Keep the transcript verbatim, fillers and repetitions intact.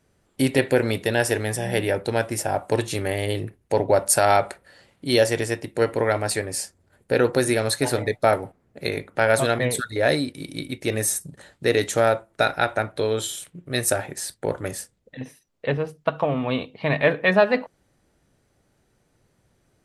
y te permiten hacer mensajería automatizada por Gmail, por WhatsApp y hacer ese tipo de programaciones. Pero pues digamos que son de pago. Eh, pagas una Ok, mensualidad y, y- y tienes derecho a, ta- a tantos mensajes por mes. es- eso está como muy... gene- es- Esas de